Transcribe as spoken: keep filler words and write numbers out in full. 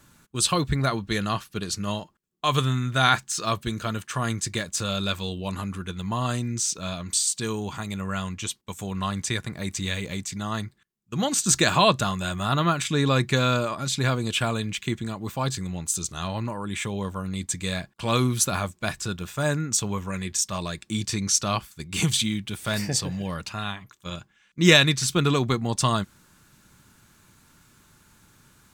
Was hoping that would be enough, but it's not. Other than that, I've been kind of trying to get to level one hundred in the mines. Uh, I'm still hanging around just before ninety, I think eighty-eight, eighty-nine. The monsters get hard down there, man. I'm actually like uh, actually having a challenge keeping up with fighting the monsters now. I'm not really sure whether I need to get clothes that have better defense or whether I need to start like eating stuff that gives you defense or more attack. But yeah, I need to spend a little bit more time.